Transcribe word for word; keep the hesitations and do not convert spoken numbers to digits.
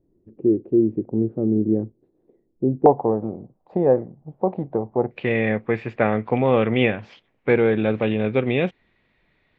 que, que hice con mi familia. Un poco, el- sí, el- un poquito, porque pues estaban como dormidas, pero en las ballenas dormidas